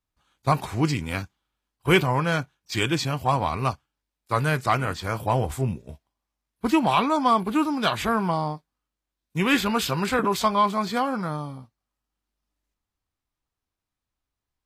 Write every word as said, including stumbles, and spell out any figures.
咱苦几年，回头呢姐这钱还完了，咱再攒点钱还我父母，不就完了吗？不就这么点事儿吗？你为什么什么事儿都上纲上线呢？